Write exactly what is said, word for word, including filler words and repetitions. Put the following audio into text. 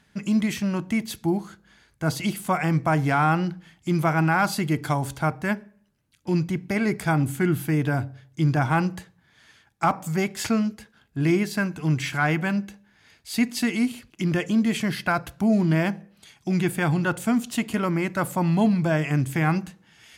indischen Notizbuch, das ich vor ein paar Jahren in Varanasi gekauft hatte, und die Pelikan-Füllfeder in der Hand, abwechselnd, lesend und schreibend, sitze ich in der indischen Stadt Pune, ungefähr hundertfünfzig Kilometer von Mumbai entfernt,